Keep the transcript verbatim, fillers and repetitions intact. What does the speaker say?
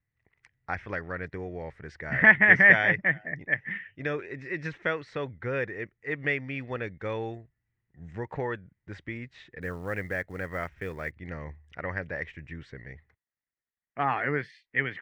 I feel like running through a wall for this guy. This guy, you, you know, it it just felt so good. It it made me want to go record the speech and then running back whenever I feel like, you know, I don't have the extra juice in me. Oh, it was it was